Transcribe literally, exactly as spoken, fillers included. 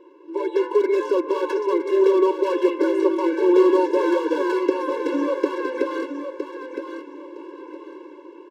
Voglio corne salvate, fanculo lo voglio, presto fanculo lo voglio adesso.